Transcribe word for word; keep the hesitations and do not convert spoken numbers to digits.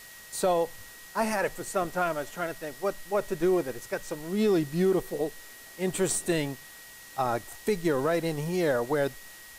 So I had it for some time. I was trying to think what, what to do with it. It's got some really beautiful, interesting uh, figure right in here where